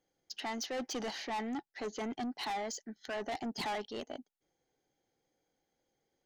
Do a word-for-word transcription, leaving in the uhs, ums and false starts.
transferred to the Fresnes prison in Paris and further interrogated.